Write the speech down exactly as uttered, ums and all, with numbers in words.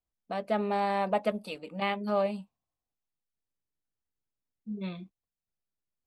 ba trăm à, ba trăm triệu Việt Nam thôi. Ừ.